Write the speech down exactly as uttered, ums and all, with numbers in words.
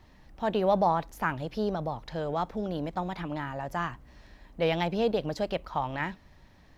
พอดีว่าบอสสั่งให้พี่มาบอกเธอว่าพรุ่งนี้ไม่ต้องมาทำงานแล้วจ้ะเดี๋ยวยังไงพี่ให้เด็กมาช่วยเก็บของนะ